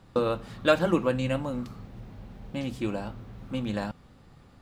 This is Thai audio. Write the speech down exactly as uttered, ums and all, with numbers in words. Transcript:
เออแล้วถ้าหลุดวันนี้นะมึงไม่มีคิวแล้วไม่มีแล้ว